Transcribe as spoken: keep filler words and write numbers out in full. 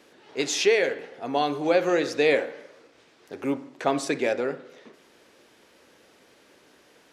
It's shared among whoever is there. The group comes together.